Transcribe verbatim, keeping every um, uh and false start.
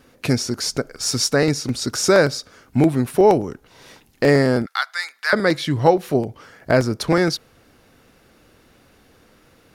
can su- sustain some success moving forward. And I think that makes you hopeful as a Twins